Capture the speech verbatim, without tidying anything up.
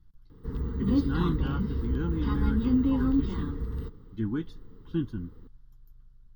It is named after the early American politician DeWitt Clinton.